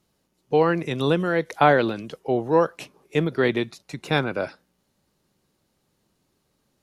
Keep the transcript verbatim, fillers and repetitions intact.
Born in Limerick, Ireland, O'Rourke immigrated to Canada.